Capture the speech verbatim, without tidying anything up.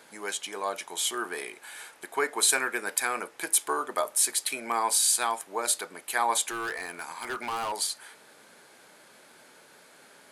U S Geological Survey. The quake was centered in the town of Pittsburgh, about sixteen miles southwest of McAlester and one hundred miles